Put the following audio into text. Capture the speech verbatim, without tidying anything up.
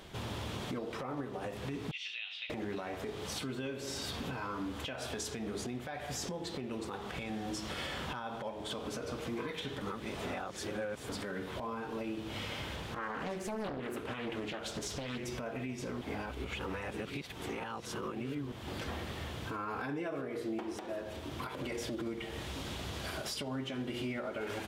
your primary life. This is our secondary life. It's reserved um, just for spindles, and in fact for small spindles like pens, uh, bottle stoppers, that sort of thing, I actually promote it out very quietly. Uh, and sometimes it's a pain to adjust the speeds, but it is a yeah, the outside. Uh, and the other reason is that I can get some good uh, storage under here. I don't have